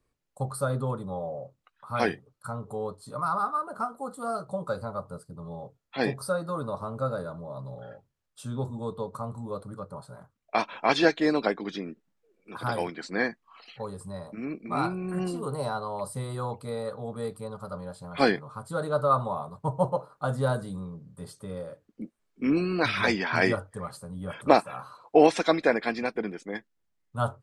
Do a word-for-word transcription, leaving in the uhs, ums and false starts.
国際通りも、はい、はい、観光地、まあまあまあまあ観光地は今回行かなかったんですけども、はい。国際通りの繁華街はもうあの、中国語と韓国語が飛び交ってましたね。あ、アジア系の外国人の方が多いんはい、ですね。多いですね。うん、まあ、うーん。一部ね、あの、西洋系、欧米系の方もいらっしゃいましはい。たけど、はち割方はもうあのアジア人でして、うーん、にぎわ、はい、にぎわはい。ってました、にぎわってままあ、した。大阪みたいな感じになってるんですね。なっ